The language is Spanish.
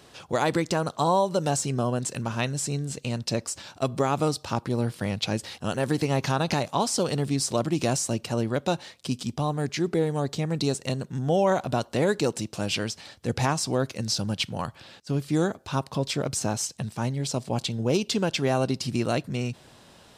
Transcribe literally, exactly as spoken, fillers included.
where I break down all the messy moments and behind-the-scenes antics of Bravo's popular franchise. And on Everything Iconic, I also interview celebrity guests like Kelly Ripa, Keke Palmer, Drew Barrymore, Cameron Diaz, and more about their guilty pleasures, their past work, and so much more. So if you're pop culture obsessed and find yourself watching way too much reality T V like me,